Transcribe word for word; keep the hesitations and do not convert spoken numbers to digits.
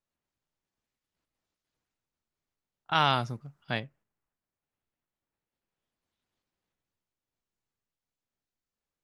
ああ、そうか。はい。